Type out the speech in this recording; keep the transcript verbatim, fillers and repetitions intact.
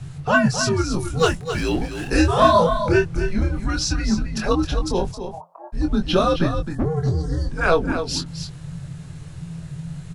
I'm Swords of Light, Bill, and I'll bet the University of Intelligence off him a job in Hours.